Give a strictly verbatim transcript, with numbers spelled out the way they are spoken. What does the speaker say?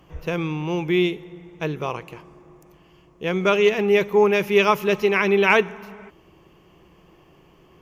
تم بالبركة. ينبغي أن يكون في غفلة عن العد